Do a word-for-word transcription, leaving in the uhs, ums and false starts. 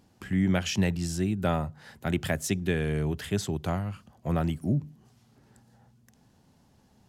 plus marginalisés dans, dans les pratiques d'autrice-auteur, on en est où?